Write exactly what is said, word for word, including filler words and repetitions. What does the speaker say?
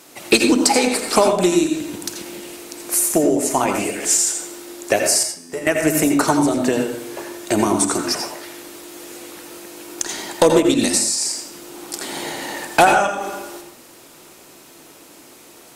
It would take probably four or five years. That's, then everything comes under Imam's control. Or maybe less. Uh,